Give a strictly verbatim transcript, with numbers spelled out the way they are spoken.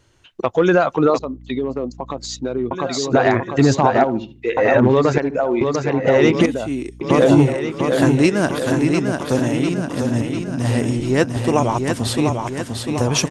فكل ده كل ده اصلا تيجي مثلا تفكر في السيناريو، لا يعني الدنيا صعبه قوي، الموضوع ده غريب قوي، الموضوع ده غريب قوي كده. خلينا خلينا مقتنعين ان النهائيات بتلعب على التفاصيل. انت يا باشا